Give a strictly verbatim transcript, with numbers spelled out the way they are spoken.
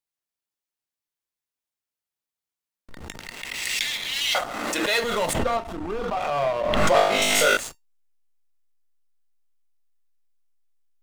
Today we're gonna start the ribeye uh,